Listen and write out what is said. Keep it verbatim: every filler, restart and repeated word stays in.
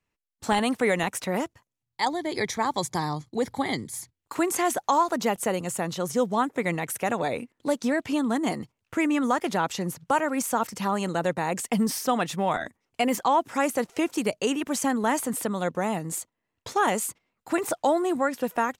Planning for your next trip? Elevate your travel style with Quince. Quince has all the jet-setting essentials you'll want for your next getaway, like European linen, premium luggage options, buttery soft Italian leather bags, and so much more. And is all priced at fifty to eighty percent less than similar brands. Plus, Quince only works with factories